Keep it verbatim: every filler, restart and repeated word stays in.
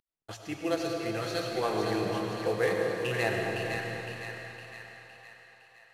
Estípules espinoses o arbolludes, o bé inermes.